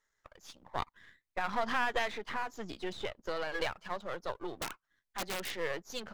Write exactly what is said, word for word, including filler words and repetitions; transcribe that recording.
的情况。然后他但是他自己就选择了两条腿走路吧，他就是尽可